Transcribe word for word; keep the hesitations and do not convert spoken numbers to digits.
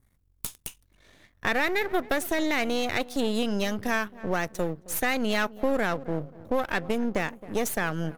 A ranar babbar sallah ne ake yin yanka, wato saniya ko rago ko abin da ya samu